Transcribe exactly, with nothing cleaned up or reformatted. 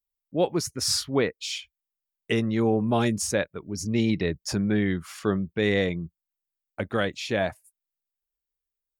what was the switch in your mindset that was needed to move from being a great chef